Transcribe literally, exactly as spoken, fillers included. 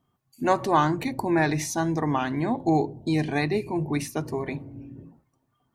Noto anche come Alessandro Magno o "il re dei conquistatori".